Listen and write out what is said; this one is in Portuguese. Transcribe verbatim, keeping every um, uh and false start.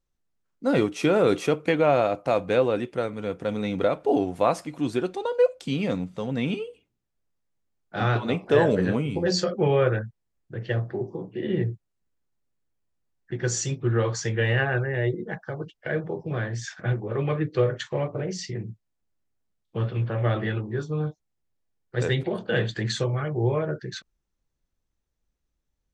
Não, eu tinha, eu tinha pego a tabela ali pra, me- pra me lembrar. Pô, o Vasco e Cruzeiro estão na meioquinha, não estão nem, não Ah, estão nem não. tão É, mas já ruim. começou agora. Daqui a pouco que fica cinco jogos sem ganhar, né? Aí acaba que cai um pouco mais. Agora uma vitória te coloca lá em cima. Enquanto não tá valendo mesmo, né? Mas É, é importante, tem que somar agora, tem que